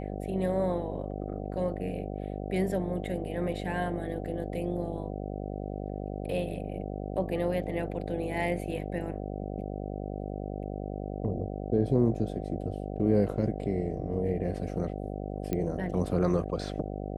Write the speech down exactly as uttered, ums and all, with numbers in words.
sino como que pienso mucho en que no me llaman o que no tengo eh, o que no voy a tener oportunidades y es peor. Bueno, te deseo muchos éxitos. Te voy a dejar que me voy a ir a desayunar, así que nada, Dale. Estamos hablando después.